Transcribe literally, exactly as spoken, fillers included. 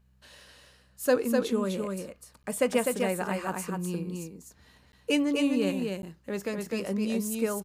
So enjoy, so enjoy it. it. I said yesterday, I said yesterday that I had, I had some news. news. In the new, in the year, new year, there is going there is to be, going a, to be new a new skill